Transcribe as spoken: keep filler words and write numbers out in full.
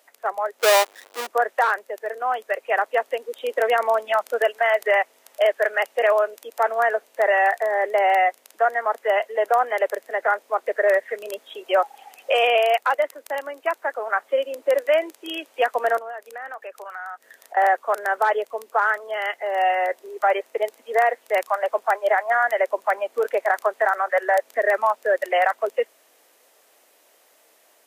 molto importante per noi, perché la piazza in cui ci troviamo ogni otto del mese è per mettere i panuelos per eh, le donne morte, le donne e le persone trans morte per femminicidio. E adesso saremo in piazza con una serie di interventi, sia come non una di meno che con, una, eh, con varie compagne eh, di varie esperienze diverse, con le compagne iraniane, le compagne turche che racconteranno del terremoto e delle raccolte